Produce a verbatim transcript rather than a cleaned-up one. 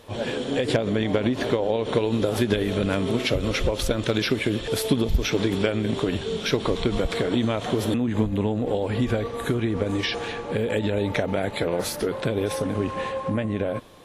Egyházmegyünkben ritka alkalom, de az idejében nem volt sajnos papszentelés, úgyhogy ez tudatosodik bennünk, hogy sokkal többet kell imádkozni. Úgy gondolom, a hívek körében is egyre inkább el kell azt terjeszteni, hogy mennyire